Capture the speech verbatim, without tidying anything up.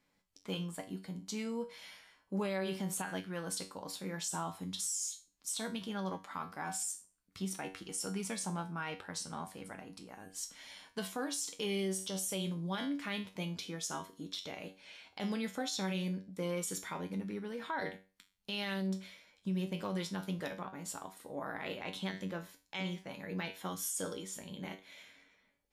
things that you can do where you can set like realistic goals for yourself and just start making a little progress piece by piece. So these are some of my personal favorite ideas. The first is just saying one kind thing to yourself each day. And when you're first starting, this is probably going to be really hard. And you may think, oh, there's nothing good about myself, or I, I can't think of anything, or you might feel silly saying it.